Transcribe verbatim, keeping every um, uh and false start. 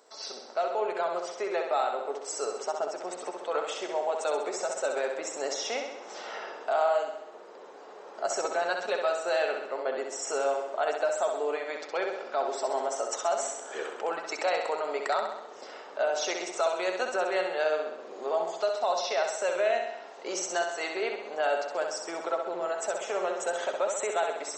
გარკვეული გამოცდილება, როგორც სახელმწიფო სტრუქტურებში მოღვაწეობის, ასევე ბიზნესში. ასევე განათლებაზე, რომელიც არის დასავლური ვიტყვი, გავუსვამ ამასაც ხაზს, პოლიტიკა, ეკონომიკა შეგისწავლიათ და ძალიან მომხვდა თვალში ასევე ის ნაწილი თქვენს ბიოგრაფიულ მონაცემებში, რომელიც ეხება სიღარიბის